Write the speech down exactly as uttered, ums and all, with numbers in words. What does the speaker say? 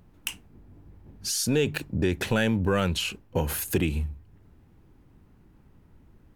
Snake dey climb branch of tree.